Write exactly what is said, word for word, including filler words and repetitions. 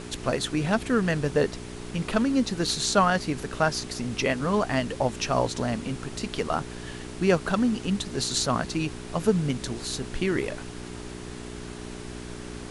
place, we have to remember that in coming into the society of the classics in general, and of Charles Lamb in particular, we are coming into the society of a mental superior.